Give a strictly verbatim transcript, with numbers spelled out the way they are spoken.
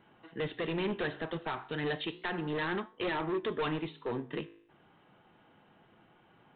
L'esperimento è stato fatto nella città di Milano e ha avuto buoni riscontri.